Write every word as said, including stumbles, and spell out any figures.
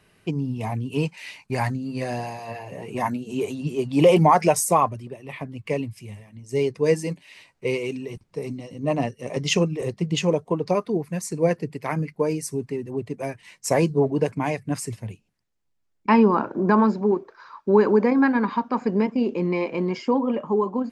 يعني ايه؟ يعني آه، يعني ي- ي- يلاقي المعادله الصعبه دي بقى اللي احنا بنتكلم فيها، يعني ازاي توازن آه، ال- الت- ان ان انا ادي شغل، تدي شغلك كل طاقته، وفي نفس الوقت بتتعامل كويس وت- وتبقى سعيد بوجودك معايا في نفس الفريق. ايوه ده مظبوط. و- ودايما انا حاطه في دماغي ان ان الشغل هو جزء